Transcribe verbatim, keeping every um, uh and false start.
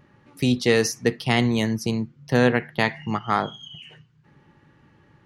Features the canyons in Thiraka Mahal.